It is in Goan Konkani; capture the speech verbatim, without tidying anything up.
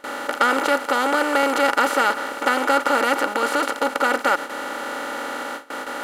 आमचे कॉमन मॅन जे आसा तांकां खरेंच बसूच उपकारता.